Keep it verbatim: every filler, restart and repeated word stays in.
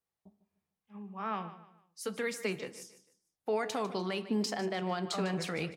Oh, wow. So three stages. Four total, latent, and then one, two, and three.